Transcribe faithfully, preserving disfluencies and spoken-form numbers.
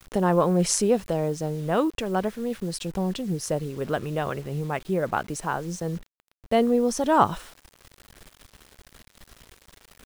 Then I will only see if there is any note or letter for me from Mister Thornton, who said he would let me know anything he might hear about these houses, and then we will set off."